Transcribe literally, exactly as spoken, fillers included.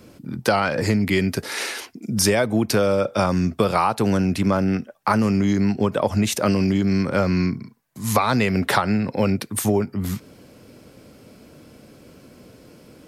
dahingehend sehr gute ähm, Beratungen, die man anonym und auch nicht anonym ähm, wahrnehmen kann und wo